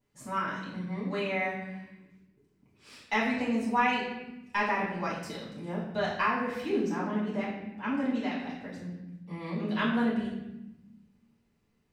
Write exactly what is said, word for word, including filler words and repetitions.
slime, mm-hmm. where everything is white, I gotta be white too. Yep. But I refuse. I want to be that. I'm gonna be that black person. Mm-hmm. I'm gonna be